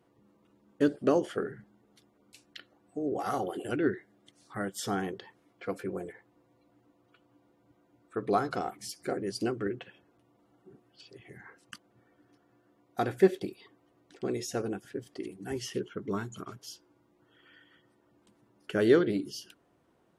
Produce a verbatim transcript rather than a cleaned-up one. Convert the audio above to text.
at Belfer. Oh wow, another hard signed trophy winner for Blackhawks. The card is numbered, let's see here, out of fifty. twenty-seven of fifty. Nice hit for Blackhawks. Coyotes.